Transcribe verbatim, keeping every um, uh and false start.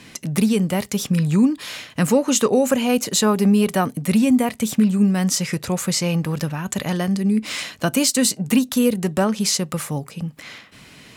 drieëndertig miljoen. En volgens de overheid zouden meer dan drieëndertig miljoen mensen getroffen zijn door de waterellende nu. Dat is dus drie keer de Belgische bevolking.